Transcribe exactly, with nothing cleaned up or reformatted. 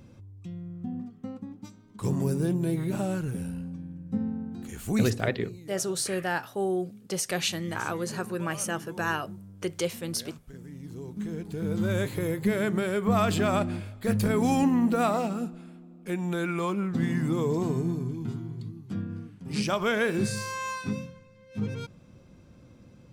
¿Cómo he de negar que fuiste? At least I do. There's also that whole discussion that I always have with myself about the difference between que te deje, que me vaya, que te hunda en el olvido. Ya ves.